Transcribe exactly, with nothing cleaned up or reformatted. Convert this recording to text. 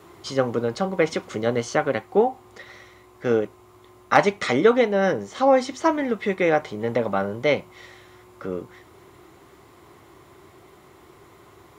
지정부는 천구백십구 년에 시작을 했고, 그 아직 달력에는 사월 십삼일로 표기가 돼 있는 데가 많은데, 그